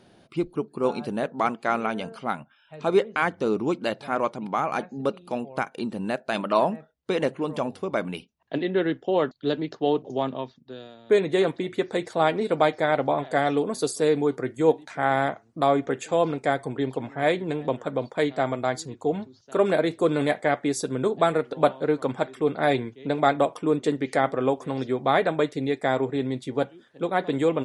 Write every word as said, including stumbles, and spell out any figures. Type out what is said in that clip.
เพียบกรุบกรองอินเทอร์เน็ตบานการลางอย่างคลั่งให้เวียอาจเตอร์รุ่ยแต่ทารอธรรมบาลอาจบิดกองตะอินเทอร์เน็ตแต่มาดองเป็นในกลุ่นจองทั่วแบบนี้ And in the report let me quote one of the เป็นในยังปีเพียบไพคลายนี่ระบายการระบายองการรู้นักเสมวยประโยคทาโดยประชมในการกลุ่มเรียมกลุ่มให้หนึ่งบำเพ็ญบำเพ็ญตามบรรดาสังคมกรมในอริกลหนึ่งเนี่ยการเปลี่ยนสิทธิมนุษย์บ้านรัฐบัตรหรือกำพัดคลุนเองหนึ่งบ้านดอกคลุนเจนปีการประโลกขนมนโยบายดำใบทีเนียการรู้เรียนมีชีวิตลูกไอ้เป็นโยนบรร